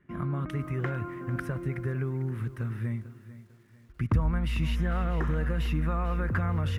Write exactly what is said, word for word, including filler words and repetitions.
אמרת לי תראה, הם קצת יגדלו ותבין, פתאום הם שישיה, עוד רגע שבעה וכמה ש...